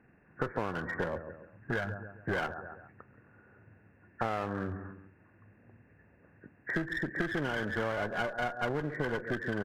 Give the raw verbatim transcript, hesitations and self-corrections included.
performance show. Yeah. Yeah. Um, Truth and I enjoy, I, I, I wouldn't say that Truth